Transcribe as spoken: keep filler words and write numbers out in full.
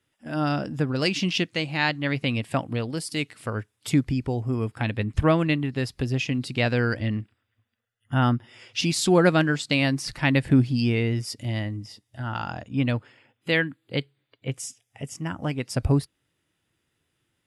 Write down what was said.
uh, the relationship they had and everything. It felt realistic for two people who have kind of been thrown into this position together, and um, she sort of understands kind of who he is, and uh, you know, they're it it's it's not like it's supposed